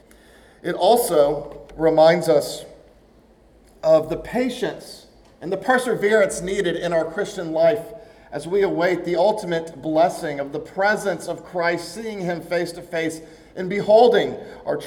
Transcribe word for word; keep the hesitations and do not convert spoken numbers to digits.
It also reminds us of the patience and the perseverance needed in our Christian life as we await the ultimate blessing of the presence of Christ, seeing him face to face and beholding our